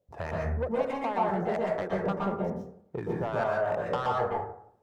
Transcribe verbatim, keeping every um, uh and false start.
ten. What kind of file is it? Is it uh, Bible?